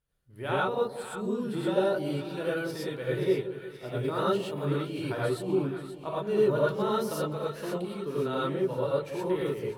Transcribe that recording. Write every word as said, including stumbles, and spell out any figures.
व्यापक स्कूल जिला एकीकरण से पहले, अधिकांश अमेरिकी हाई स्कूल अपने वर्तमान समकक्षों की तुलना में बहुत छोटे थे।